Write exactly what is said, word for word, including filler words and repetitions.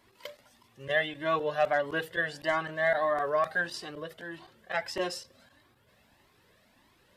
And there you go. We'll have our lifters down in there, or our rockers and lifter access.